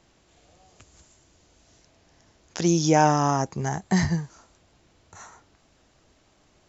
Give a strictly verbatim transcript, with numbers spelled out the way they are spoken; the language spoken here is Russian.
приятно